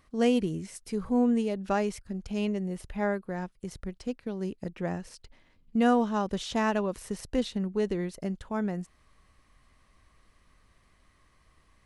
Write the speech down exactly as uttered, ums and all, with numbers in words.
Ladies, to whom the advice contained in this paragraph is particularly addressed, know how the shadow of suspicion withers and torments